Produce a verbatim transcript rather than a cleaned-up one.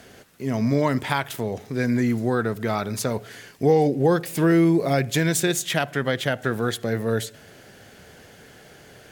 you know, more impactful than the Word of God. And so we'll work through uh, Genesis chapter by chapter, verse by verse.